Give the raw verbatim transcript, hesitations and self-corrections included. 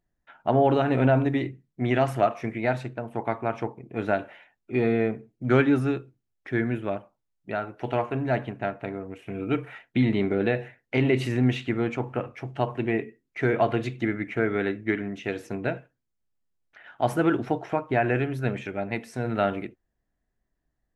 Ama orada hani önemli bir miras var. Çünkü gerçekten sokaklar çok özel. Ee, Gölyazı köyümüz var. Yani fotoğraflarını illaki internette görmüşsünüzdür. Bildiğim böyle elle çizilmiş gibi böyle çok çok tatlı bir köy, adacık gibi bir köy böyle gölün içerisinde. Aslında böyle ufak ufak yerlerimiz de meşhur. Ben hepsine de daha önce gittim.